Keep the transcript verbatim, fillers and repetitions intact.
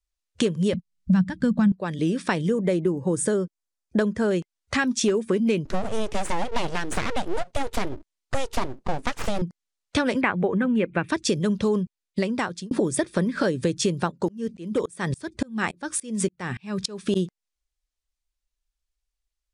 kiểm nghiệm và các cơ quan quản lý phải lưu đầy đủ hồ sơ, đồng thời tham chiếu với nền thú y thế giới để làm rõ định mức tiêu chuẩn, quy chuẩn của vaccine. Theo lãnh đạo Bộ Nông nghiệp và Phát triển Nông thôn, lãnh đạo chính phủ rất phấn khởi về triển vọng cũng như tiến độ sản xuất thương mại vaccine dịch tả heo châu Phi.